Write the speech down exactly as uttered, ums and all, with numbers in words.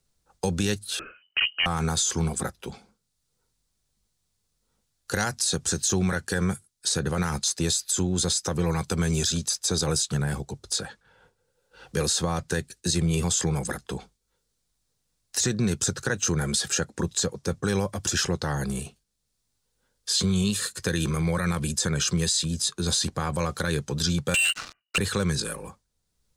Oběť pána slunovratu. Krátce před soumrakem se dvanáct jezdců zastavilo na temeni řídce zalesněného kopce. Byl svátek zimního slunovratu. Tři dny před Kračunem se však prudce oteplilo a přišlo tání. Sníh, kterým Morana více než měsíc zasypávala kraje Podřípe, rychle mizel.